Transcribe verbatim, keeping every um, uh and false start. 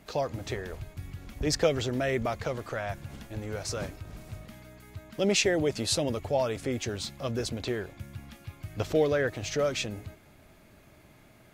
Clark material. These covers are made by Covercraft in the U S A. Let me share with you some of the quality features of this material. The four-layer construction